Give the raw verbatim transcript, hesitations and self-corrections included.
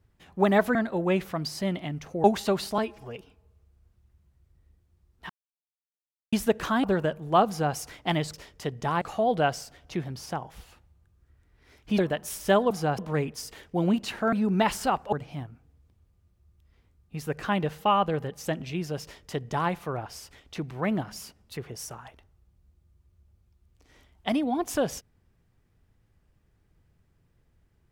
whenever you turn away from sin and toward oh so slightly. He's the kind Father that loves us and is to die, called us to himself. He's the Father that celebrates when we turn you mess up toward him. He's the kind of Father that sent Jesus to die for us, to bring us to his side. And he wants us